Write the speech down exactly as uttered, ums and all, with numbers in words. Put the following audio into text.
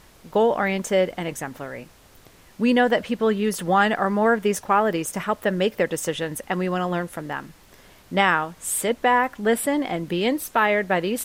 goal-oriented, and exemplary. We know that people used one or more of these qualities to help them make their decisions, and we want to learn from them. Now, sit back, listen, and be inspired by these